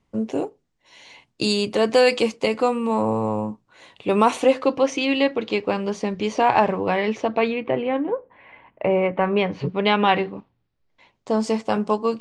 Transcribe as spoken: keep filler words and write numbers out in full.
punto. Y trato de que esté como lo más fresco posible porque cuando se empieza a arrugar el zapallo italiano, eh, también se pone amargo. Entonces tampoco